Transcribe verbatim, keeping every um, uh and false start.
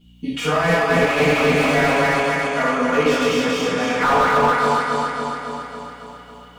You try to maintain a relationship with an alcoholic.